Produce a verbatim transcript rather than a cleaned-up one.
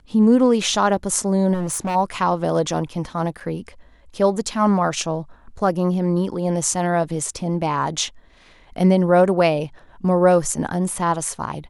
He moodily shot up a saloon in a small cow village on Quintana Creek, killed the town marshal, plugging him neatly in the center of his tin badge, and then rode away, morose and unsatisfied,